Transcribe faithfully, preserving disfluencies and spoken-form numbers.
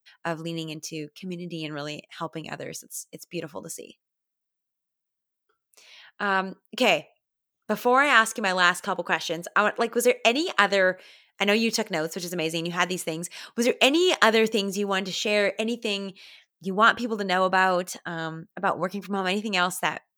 of leaning into community and really helping others. It's it's beautiful to see. Um, okay. Before I ask you my last couple questions, I want, like, was there any other, I know you took notes, which is amazing. You had these things. Was there any other things you wanted to share? Anything you want people to know about, um, about working from home? Anything else that